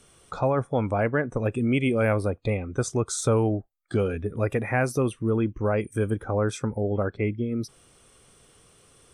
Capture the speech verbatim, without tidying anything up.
colorful and vibrant that like immediately I was like, damn, this looks so good. Like it has those really bright, vivid colors from old arcade games.